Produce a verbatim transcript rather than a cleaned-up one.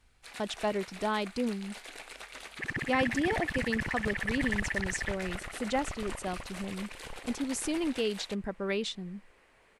Much better to die doomed. The idea of giving public readings from the stories suggested itself to him, and he was soon engaged in preparation.